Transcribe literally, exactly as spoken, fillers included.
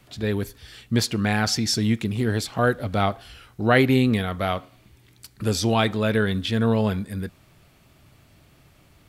today with Mister Massey, so you can hear his heart about writing and about the Zweig letter in general and, and the